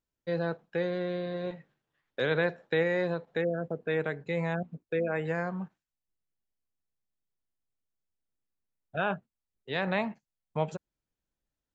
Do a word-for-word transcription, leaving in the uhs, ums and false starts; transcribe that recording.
sate, terete, sate, sate daging, ah, sate ayam. Ah, ya Neng, mau pesan